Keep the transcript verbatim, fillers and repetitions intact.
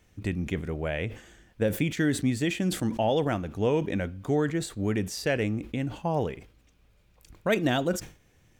didn't give it away, that features musicians from all around the globe in a gorgeous wooded setting in Hawley. Right now, let's